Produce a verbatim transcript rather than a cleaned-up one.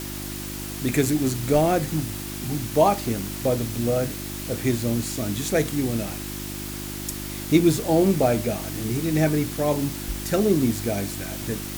because it was God who, who bought him by the blood of his own son, just like you and I. He was owned by God, and he didn't have any problem telling these guys that, that